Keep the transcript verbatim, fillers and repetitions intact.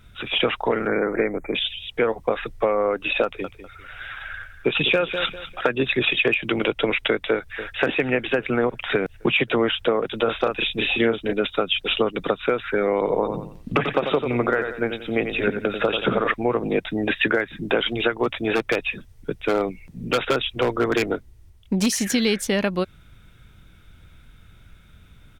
все школьное время, то есть с первого класса по десятый. Но сейчас родители все чаще думают о том, что это совсем не обязательная опция, учитывая, что это достаточно серьезный и достаточно сложный процесс, и быть способным играть на инструменте на достаточно хорошем уровне, это не достигается даже не за год и не за пять. Это достаточно долгое время. Десятилетия работы.